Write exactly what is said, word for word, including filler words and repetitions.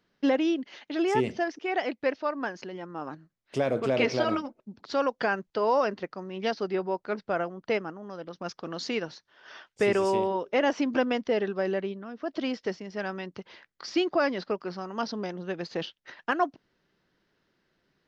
Clarín. En realidad, Sí, ¿sabes qué era? El performance le llamaban. claro, claro, Porque claro. solo, solo cantó, entre comillas, o dio vocals para un tema, ¿no? Uno de los más conocidos. Sí, sí, sí. Pero era simplemente era el bailarín, ¿no? Y fue triste, sinceramente. Cinco años creo que son, más o menos debe ser. Ah, no,